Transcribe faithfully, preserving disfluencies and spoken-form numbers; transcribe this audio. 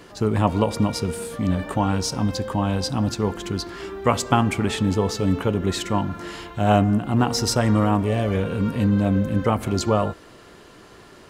So we have lots and lots of you know choirs, amateur choirs, amateur orchestras. Brass band tradition is also incredibly strong, um, and that's the same around the area in in, um, in Bradford as well.